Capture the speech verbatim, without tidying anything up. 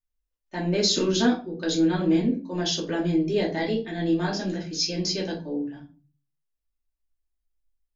També s'usa ocasionalment com a suplement dietari en animals amb deficiència de coure.